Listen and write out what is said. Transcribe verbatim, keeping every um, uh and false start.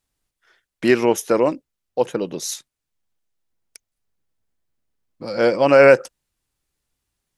Bir rosteron otel odası. E, onu evet.